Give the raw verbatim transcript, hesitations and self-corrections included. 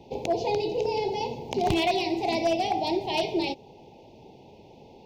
Question लिखेंगे यहाँ पे, फिर हमारा ये आंसर आ जाएगा वन फाइव नाइन।